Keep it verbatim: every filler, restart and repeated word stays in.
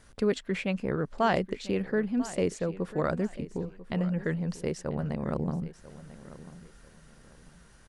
To which Krishanka replied that she had heard him say so before other people and had heard him say so when they were alone.